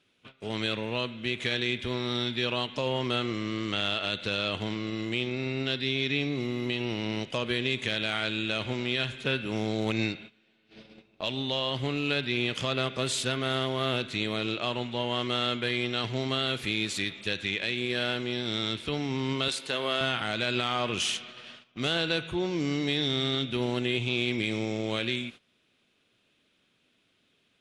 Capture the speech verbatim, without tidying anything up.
ومن ربك لتنذر قوما ما أتاهم من نذير من قبلك لعلهم يهتدون الله الذي خلق السماوات والأرض وما بينهما في ستة أيام ثم استوى على العرش ما لكم من دونه من ولي